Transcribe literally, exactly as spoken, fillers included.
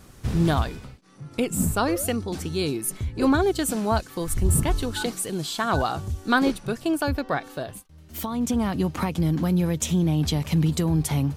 No. It's so simple to use. Your managers and workforce can schedule shifts in the shower, manage bookings over breakfast. Finding out you're pregnant when you're a teenager can be daunting.